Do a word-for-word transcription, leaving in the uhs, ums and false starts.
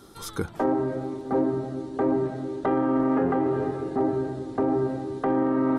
Пускай.